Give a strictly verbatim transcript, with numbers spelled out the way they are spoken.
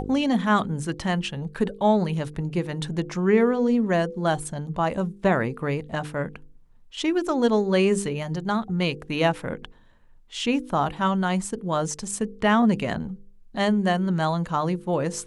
Lena Houghton's attention could only have been given to the drearily read lesson by a very great effort. She was a little lazy and did not make the effort. She thought how nice it was to sit down again, and then the melancholy voice